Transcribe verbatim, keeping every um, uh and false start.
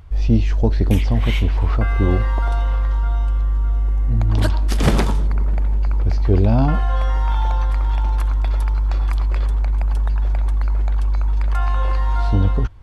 Si, je crois que c'est comme ça en fait, mais il faut faire plus haut. Parce que là... C'est une